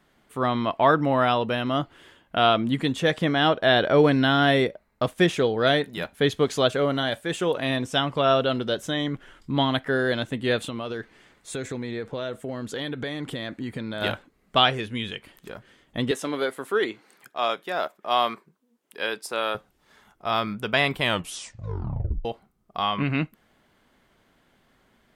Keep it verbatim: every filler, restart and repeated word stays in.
from Ardmore, Alabama. Um, you can check him out at Owen Nye Official, right? Yeah. Facebook slash Owen Nye Official and SoundCloud under that same moniker. And I think you have some other social media platforms and a Bandcamp. You can uh, yeah. buy his music. Yeah. And get some of it for free. Uh, yeah. Um, it's uh, um, the Bandcamp's cool. Um, mm-hmm.